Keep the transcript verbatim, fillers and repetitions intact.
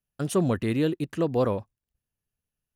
तांचो मटेरियल इतलो बरो